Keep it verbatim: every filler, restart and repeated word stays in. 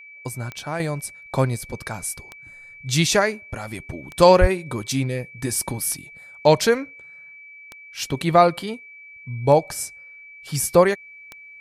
oznaczając koniec podcastu. Dzisiaj prawie półtorej godziny dyskusji. O czym? Sztuki walki, boks, historia